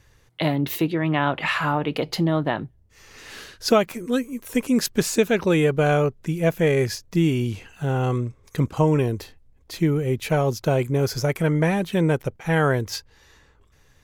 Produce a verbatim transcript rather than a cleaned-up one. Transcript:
and figuring out how to get to know them. So I can, like, thinking specifically about the F A S D um, component to a child's diagnosis, I can imagine that the parents